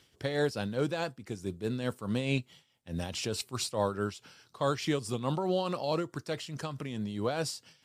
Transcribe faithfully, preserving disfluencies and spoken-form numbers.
repairs. I know that because they've been there for me, and that's just for starters. CarShield's the number one auto protection company in the U S